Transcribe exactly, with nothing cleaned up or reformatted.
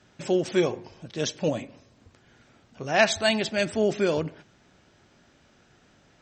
fulfilled at this point. The last thing that's been fulfilled